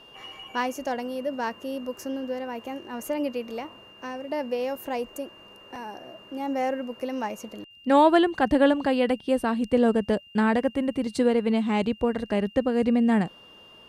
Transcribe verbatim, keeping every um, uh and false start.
വായിച്ച് തുടങ്ങിയത്. ബാക്കി ബുക്സൊന്നും ഇതുവരെ വായിക്കാൻ അവസരം കിട്ടിയിട്ടില്ല. അവരുടെ വേ ഓഫ് റൈറ്റിംഗ് ഞാൻ വേറൊരു ബുക്കിലും വായിച്ചിട്ടില്ല. നോവലും കഥകളും കൈയടക്കിയ സാഹിത്യലോകത്ത് നാടകത്തിന്റെ തിരിച്ചുവരവിന് ഹാരി പോട്ടർ കരുത്ത് പകരുമെന്നാണ്